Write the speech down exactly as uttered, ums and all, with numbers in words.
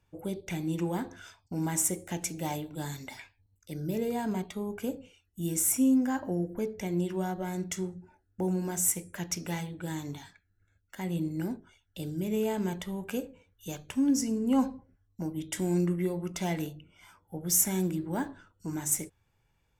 okwettanirwa mu masekkati ga Uganda. Emmere y'amatooke yesinga okwettanirwa abantu b'omu masekkati ga Uganda. Kale nno emmere y'amatooke yatunzi nnyo mu bitundu by'obutale obusangibwa mu masekkati.